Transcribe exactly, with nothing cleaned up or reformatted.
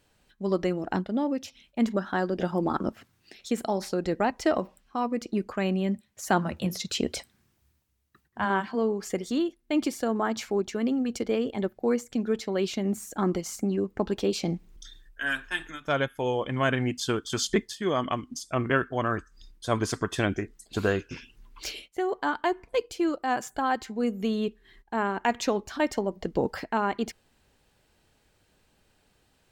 Volodymyr Antonovich, and Mikhailo Dragomanov. He's also director of Harvard Ukrainian Summer Institute. Uh, hello, Serhiy. Thank you so much for joining me today. And of course, congratulations on this new publication. Uh, thank you, Natalia, for inviting me to, to speak to you. I'm, I'm, I'm very honored to have this opportunity today. So uh, I'd like to uh, start with the uh, actual title of the book. Uh, it